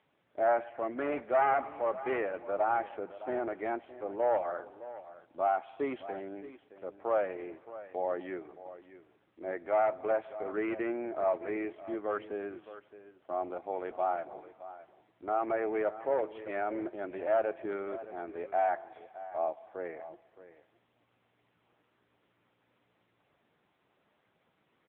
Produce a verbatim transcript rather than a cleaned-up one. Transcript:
As for me, God forbid that I should sin against the Lord by ceasing to pray for you. May God bless the reading of these few verses from the Holy Bible. Now may we approach Him in the attitude and the act of prayer.